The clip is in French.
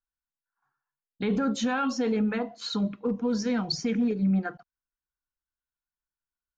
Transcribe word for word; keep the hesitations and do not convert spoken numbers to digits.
Les Dodgers et les Mets sont opposés en séries éliminatoires.